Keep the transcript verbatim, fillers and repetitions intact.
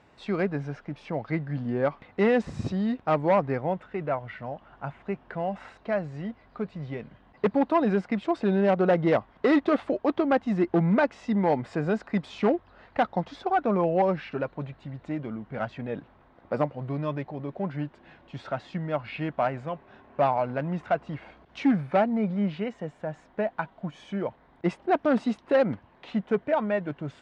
assurer des inscriptions régulières et ainsi avoir des rentrées d'argent à fréquence quasi quotidienne. Et pourtant, les inscriptions, c'est le nerf de la guerre. Et il te faut automatiser au maximum ces inscriptions, car quand tu seras dans le rush de la productivité, de l'opérationnel, par exemple en donnant des cours de conduite, tu seras submergé par exemple par l'administratif, tu vas négliger ces aspects à coup sûr. Et si tu n'as pas un système qui te permet de te